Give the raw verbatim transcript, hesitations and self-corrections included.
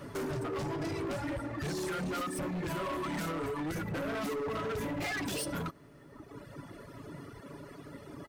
That's the only way. If you're not familiar with that word,